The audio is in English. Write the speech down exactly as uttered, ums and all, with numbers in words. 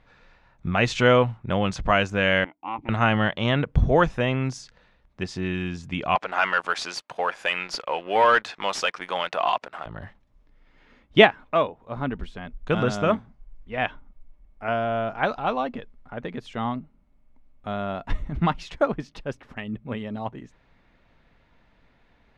Maestro, no one's surprised there. Oppenheimer and Poor Things. This is the Oppenheimer versus Poor Things award. Most likely going to Oppenheimer. Yeah. Oh, one hundred percent. Good list, um, though. Yeah. Uh, I I like it. I think it's strong. Uh, Maestro is just randomly in all these